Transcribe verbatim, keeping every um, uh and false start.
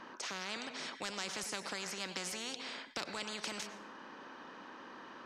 time when life is so crazy and busy, but when you can